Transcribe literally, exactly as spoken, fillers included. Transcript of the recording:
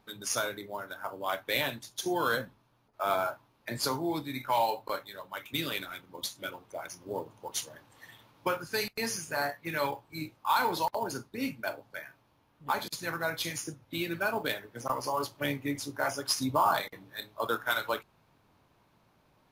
and decided he wanted to have a live band to tour it. Uh, and so who did he call but, you know, Mike Keneally and I, the most metal guys in the world, of course, right? But the thing is, is that, you know, he, I was always a big metal fan. I just never got a chance to be in a metal band because I was always playing gigs with guys like Steve Vai and, and other kind of like